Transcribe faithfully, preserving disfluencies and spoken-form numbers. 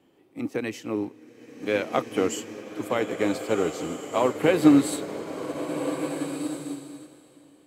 international uh, actors to fight against terrorism. Our presence